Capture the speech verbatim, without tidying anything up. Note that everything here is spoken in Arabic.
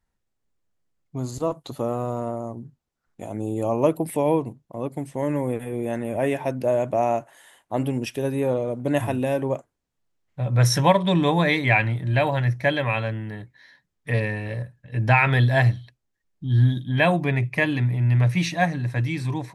بالظبط. ف يعني الله يكون في عونه، الله يكون في عونه. يعني اي حد يبقى عنده المشكله دي ربنا يحلها له بقى. بس برضو اللي هو ايه، يعني لو هنتكلم على ان آه، دعم الاهل، ل- لو بنتكلم ان مفيش اهل فدي ظروف